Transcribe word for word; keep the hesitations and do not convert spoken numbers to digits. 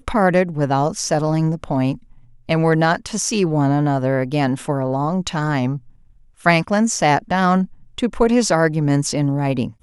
parted without settling the point and were not to see one another again for a long time, Franklin sat down to put his arguments in writing.